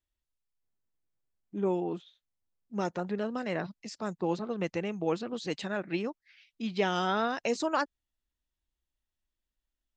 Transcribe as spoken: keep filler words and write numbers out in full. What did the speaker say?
los matan de unas maneras espantosas, los meten en bolsas, los echan al río y ya eso no,